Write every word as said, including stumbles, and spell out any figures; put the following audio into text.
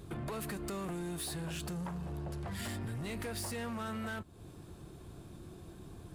Любовь, которую все ждут, но не ко всем она